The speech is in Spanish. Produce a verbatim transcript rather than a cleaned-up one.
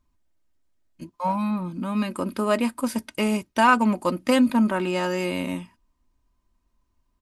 No, no, me contó varias cosas. Eh, estaba como contento en realidad de,